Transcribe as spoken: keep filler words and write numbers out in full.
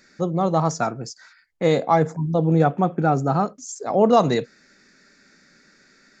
Bunlar daha serbest. E, iPhone'da bunu yapmak biraz daha oradan da